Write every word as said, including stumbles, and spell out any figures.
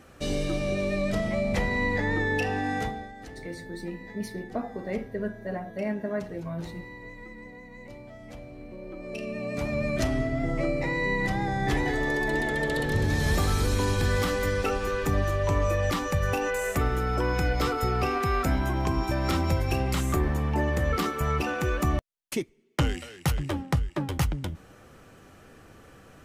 keskusi, mis võib pakkuda ettevõttele täiendavaid võimalusi.